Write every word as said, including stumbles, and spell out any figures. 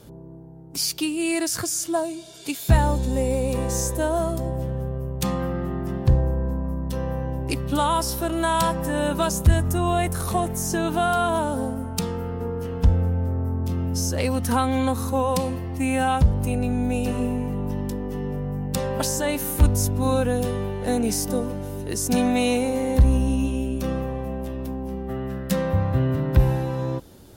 Die skuur is gesluit, die veld lê stil. Die plaas verlate, was dit ooit God se wil? Sy hoed hang nog op die hak teen die muur, maar sy voetspore in die stof is nie meer hier.